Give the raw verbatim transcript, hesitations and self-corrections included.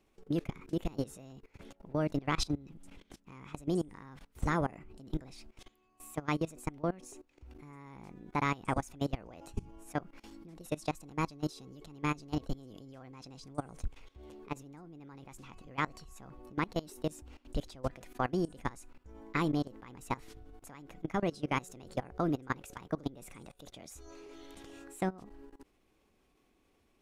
Muka. Muka is a word in Russian, uh, has a meaning of flower in English. So I used some words uh, that I, I was familiar with. So, you know, this is just an imagination. You can imagine anything in, in your imagination world. As we know, mnemonic doesn't have to be reality. So, in my case, this picture worked for me because I made it by myself. So I encourage you guys to make your own mnemonics by googling this kind of pictures. So